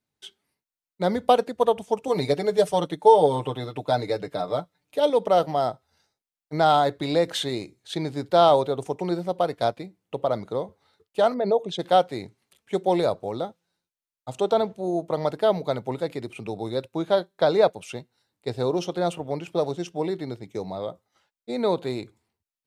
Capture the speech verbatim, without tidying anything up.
να μην πάρει τίποτα του Φορτούνη. Γιατί είναι διαφορετικό το ότι δεν του κάνει για εντεκάδα. Και άλλο πράγμα να επιλέξει συνειδητά ότι το Φορτούνη δεν θα πάρει κάτι, το παραμικρό. Και αν με ενόχλησε κάτι πιο πολύ απ' όλα, αυτό ήταν που πραγματικά μου έκανε πολύ κακή εντύπωση του Μπουγιέτ, που είχα καλή άποψη και θεωρούσα ότι είναι ένας προπονητής που θα βοηθήσει πολύ την εθνική ομάδα. Είναι ότι